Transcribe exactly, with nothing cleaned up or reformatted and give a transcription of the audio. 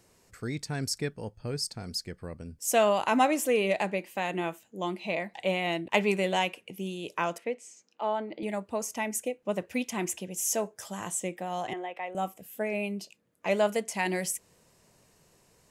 Pre-time skip or post-time skip, Robin? So I'm obviously a big fan of long hair, and I really like the outfits on, you know, post-time skip. But the pre-time skip is so classical, and like I love the fringe. I love the tenor.